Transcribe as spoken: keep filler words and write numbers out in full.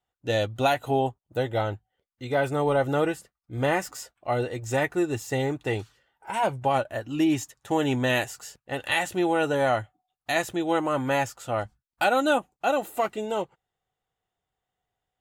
the black hole, they're gone. You guys know what I've noticed? Masks are exactly the same thing. I have bought at least twenty masks, and ask me where they are. Ask me where my masks are. I don't know. I don't fucking know.